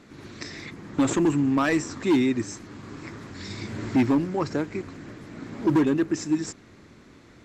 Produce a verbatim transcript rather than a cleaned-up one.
Nós somos mais que eles. E vamos mostrar que Uberlândia precisa de